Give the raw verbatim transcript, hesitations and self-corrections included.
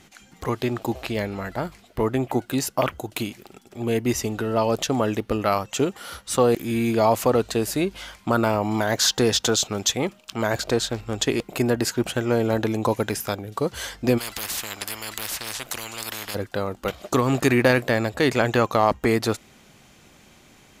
Protein cookie అన్నమాట. Protein cookies are cookie maybe single రావచ్చు, multiple రావచ్చు. సో ఈ ఆఫర్ వచ్చేసి మన మ్యాక్స్ టేస్టర్స్ నుంచి మ్యాక్స్ టేస్టర్స్ నుంచి కింద డిస్క్రిప్షన్లో ఇలాంటి లింక్ ఒకటి ఇస్తాను మీకు. దీని మీద ప్రెస్ చేయండి. దీని మీద ప్రెస్ చేసి క్రోమ్లోకి రీడైరెక్ట్ అవ్వండి. క్రోమ్కి రీడైరెక్ట్ అయినాక ఇట్లాంటి ఒక పేజ్